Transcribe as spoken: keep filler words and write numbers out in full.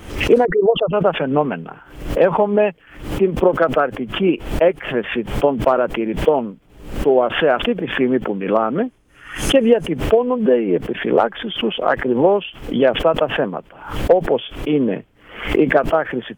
Είναι ακριβώς αυτά τα φαινόμενα. Έχουμε την προκαταρκτική έκθεση των παρατηρητών του ΟΑΣΕ αυτή τη στιγμή που μιλάμε και διατυπώνονται οι επιφυλάξεις τους ακριβώς για αυτά τα θέματα. Όπως είναι η κατάχρηση